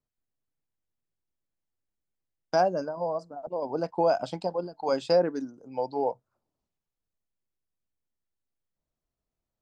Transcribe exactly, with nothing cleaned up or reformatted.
فعلا، لا هو غصب عنه، بقول لك هو عشان كده بقول لك هو شارب الموضوع.